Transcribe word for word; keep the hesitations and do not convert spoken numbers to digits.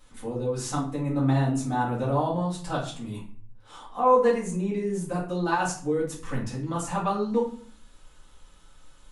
for there was something in the man's manner that almost touched me. All that is needed is that the last words printed must have a look